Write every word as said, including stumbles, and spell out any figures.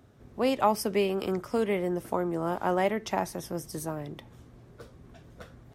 Weight also being included in the formula, a lighter chassis was designed.